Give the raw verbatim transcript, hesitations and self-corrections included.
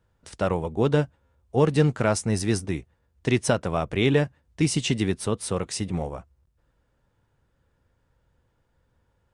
второго года, Орден Красной Звезды, тридцатого апреля тысяча девятьсот сорок седьмого.